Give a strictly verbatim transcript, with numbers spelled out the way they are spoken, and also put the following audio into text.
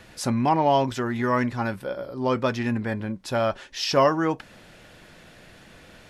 some monologues or your own kind of uh, low budget independent uh, show reel?